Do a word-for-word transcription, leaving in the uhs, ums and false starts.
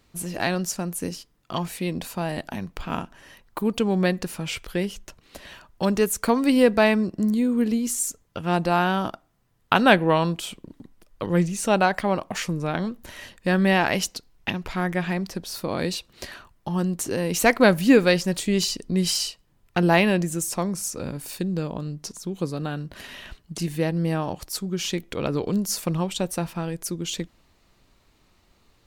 zwanzig einundzwanzig auf jeden Fall ein paar gute Momente verspricht. Und jetzt kommen wir hier beim New Release Radar Underground Release Radar, kann man auch schon sagen. Wir haben ja echt ein paar Geheimtipps für euch. Und äh, ich sage mal wir, weil ich natürlich nicht alleine diese Songs äh, finde und suche, sondern die werden mir auch zugeschickt oder also uns von Hauptstadt Safari zugeschickt.